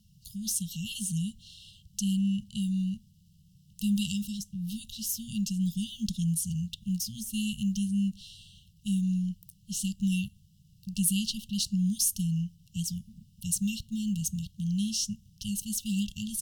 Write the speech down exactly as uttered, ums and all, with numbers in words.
große Reise, denn ähm, wenn wir einfach wirklich so in diesen Rollen drin sind und so sehr in diesen, ähm, ich sag mal, gesellschaftlichen Mustern, also was macht man, was macht man nicht, das, was wir halt alles